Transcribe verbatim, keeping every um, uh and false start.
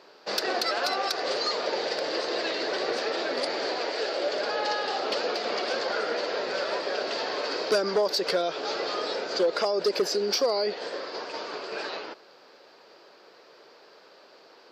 Ben Botica to a Carl Dickinson try.